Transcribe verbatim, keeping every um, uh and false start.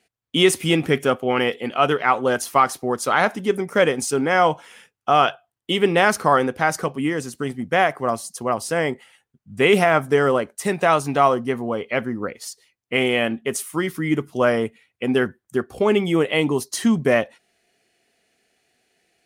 E S P N picked up on it and other outlets, Fox Sports. So I have to give them credit. And so now uh, even NASCAR in the past couple of years, this brings me back what I was, to what I was saying. They have their like ten thousand dollars giveaway every race, and it's free for you to play. And they're they're pointing you at angles to bet.